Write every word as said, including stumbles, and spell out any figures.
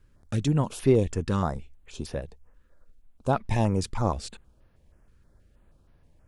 "I do not fear to die," she said. "That pang is past.